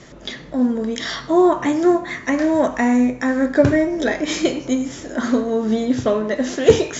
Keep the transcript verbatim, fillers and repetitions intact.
oh movie oh I know I know I I recommend like this movie from Netflix